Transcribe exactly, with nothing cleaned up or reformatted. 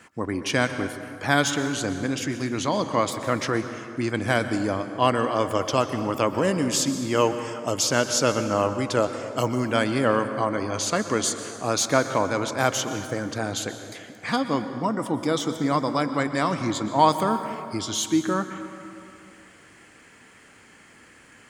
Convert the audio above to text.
where we chat with pastors and ministry leaders all across the country. We even had the uh, honor of uh, talking with our brand new C E O of Sat seven, uh, Rita El-Munayyer, on a uh, Cyprus uh, Skype call. That was absolutely fantastic. I have a wonderful guest with me on the line right now. He's an author, he's a speaker.